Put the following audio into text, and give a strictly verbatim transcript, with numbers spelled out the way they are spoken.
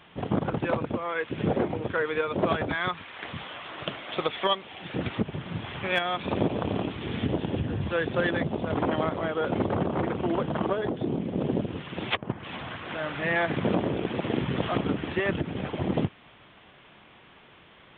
There's the other side. Walk over the other side now. To the front. Here we are. Joe sailing. So we come out way a bit. See the full width of the boat. Down here. Under the jib.